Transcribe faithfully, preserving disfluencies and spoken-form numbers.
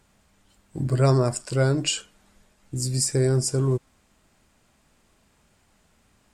Ubrana w trencz, zwisające luty